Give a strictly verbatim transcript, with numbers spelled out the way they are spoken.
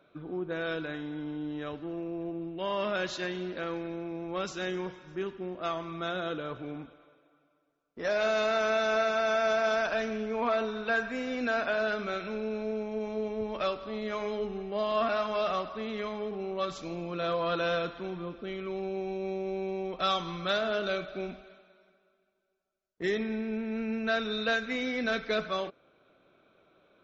الهدى لن يضروا الله شيئا وسيحبط أعمالهم. يا أيها الذين آمنوا أطيعوا الله وأطيعوا الرسول ولا تبطلوا أعمالكم إن الذين كفروا